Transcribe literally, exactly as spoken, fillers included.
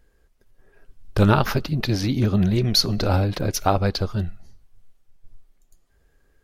Danach verdiente sie ihren Lebensunterhalt als Arbeiterin.